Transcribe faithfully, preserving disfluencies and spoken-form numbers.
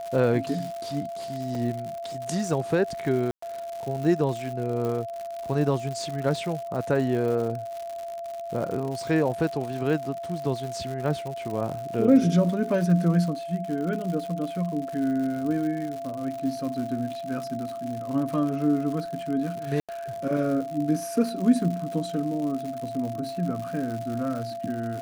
euh, okay. qui, qui, qui disent en fait que qu'on est dans une euh, qu'on est dans une simulation à taille. Euh, bah, on serait en fait, on vivrait de, tous dans une simulation, tu vois. Le... Ouais, j'ai déjà entendu parler de cette théorie scientifique. Euh, ouais, non, bien sûr, bien sûr, ou que oui, oui, oui enfin, avec les sortes de, de multivers et d'autres univers. Enfin, je, je vois ce que tu veux dire. Mais, euh, mais ça, oui, c'est potentiellement, c'est potentiellement possible. Après, de là à ce que